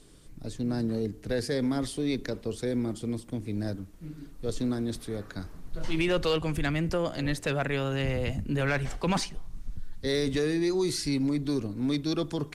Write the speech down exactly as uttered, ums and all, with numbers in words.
Hace un año, el trece de marzo y el catorce de marzo nos confinaron. Yo hace un año estoy acá. ¿Tú has vivido todo el confinamiento en este barrio de, de Olariz? ¿Cómo ha sido? Eh, yo viví, uy, sí, muy duro, muy duro porque